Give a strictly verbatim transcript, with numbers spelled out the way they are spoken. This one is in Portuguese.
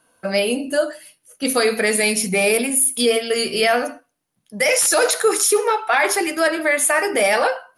que foi o presente deles, e, ele, e ela deixou de curtir uma parte ali do aniversário dela